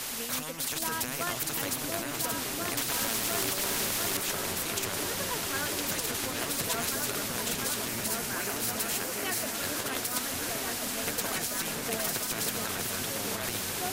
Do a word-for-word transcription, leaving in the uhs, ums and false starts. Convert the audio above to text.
Chrome was just a day after Facebook announced that it would begin to showing the feature. Facebook announced its methods of emergency limits and regular function. TikTok has been the beta test for iPhone already.